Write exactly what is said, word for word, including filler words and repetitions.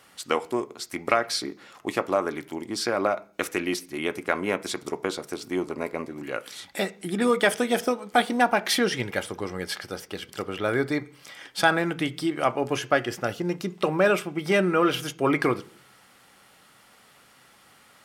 εξήντα οκτώ στην πράξη όχι απλά δεν λειτουργήσε, αλλά ευτελίστηκε, γιατί καμία από τις επιτροπές αυτές δύο δεν έκανε τη δουλειά της. Ε, λίγο και αυτό, γι' αυτό υπάρχει μια απαξίωση γενικά στον κόσμο για τις εξεταστικές επιτροπές. Δηλαδή ότι, σαν είναι ότι εκεί, όπως είπα και στην αρχή, είναι εκεί το μέρος που πηγαίνουν όλες αυτές τις πολύκροτες